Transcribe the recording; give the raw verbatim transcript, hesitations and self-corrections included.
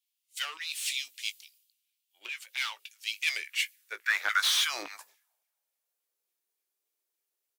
Very few people live out the image that they have assumed